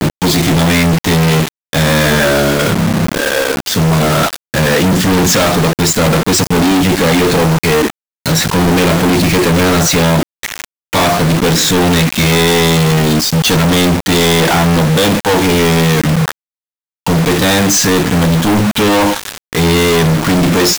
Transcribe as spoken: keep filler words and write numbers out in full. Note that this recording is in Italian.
positivamente eh, insomma, eh, influenzato da questa, da questa politica. Io trovo che secondo me la politica italiana sia fatta di persone che sinceramente hanno ben poche competenze prima di tutto, e quindi questo